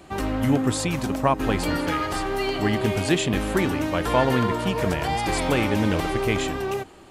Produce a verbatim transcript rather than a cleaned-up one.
You will proceed to the prop placement phase, where you can position it freely by following the key commands displayed in the notification.